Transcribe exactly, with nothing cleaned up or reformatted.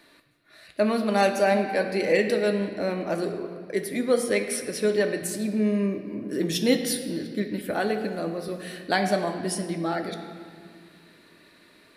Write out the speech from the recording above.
Da muss man halt sagen, gerade die Älteren, ähm, also jetzt über sechs, es hört ja mit sieben im Schnitt, das gilt nicht für alle Kinder, aber so langsam auch ein bisschen die magische